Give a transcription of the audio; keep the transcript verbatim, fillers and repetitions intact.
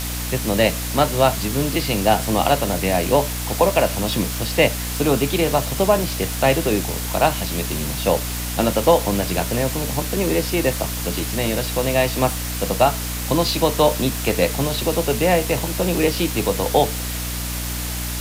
ですので、まずは自分自身がその新たな出会いを心から楽しむ。そしてそれをできれば言葉にして伝えるということから始めてみましょう。あなたと同じ学年を組めて本当に嬉しいですと。今年いちねんよろしくお願いします。だとか、この仕事につけて、この仕事と出会えて本当に嬉しいということを